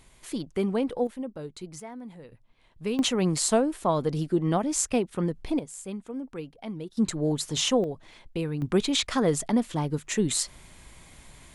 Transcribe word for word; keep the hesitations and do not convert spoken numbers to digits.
Feet then went off in a boat to examine her, venturing so far that he could not escape from the pinnace sent from the brig and making towards the shore, bearing British colours and a flag of truce.